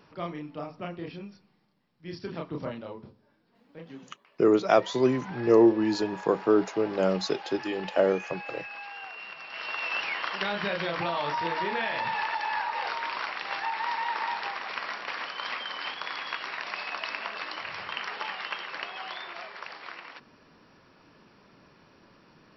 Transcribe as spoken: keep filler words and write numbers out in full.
come in transplantations, we still have to find out. Thank you. There was absolutely no reason for her to announce it to the entire company.